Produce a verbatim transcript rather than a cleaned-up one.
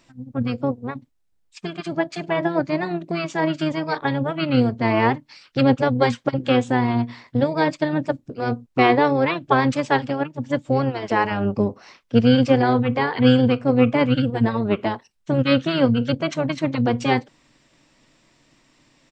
उनको देखोगे ना, आजकल के जो बच्चे पैदा होते हैं ना, उनको ये सारी चीज़ों का अनुभव ही नहीं होता है यार, कि मतलब बचपन कैसा है। लोग आजकल मतलब अ, पैदा हो रहे हैं, पाँच छह साल के हो रहे हैं, तब से फ़ोन मिल जा रहा है उनको, कि रील चलाओ बेटा, रील देखो बेटा, रील बनाओ बेटा। तुम देखी ही होगी कितने छोटे-छोटे बच्चे आज